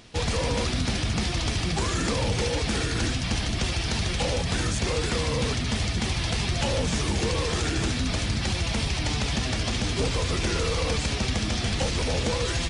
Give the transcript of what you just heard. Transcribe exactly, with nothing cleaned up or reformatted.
For a thousand years, out of my way.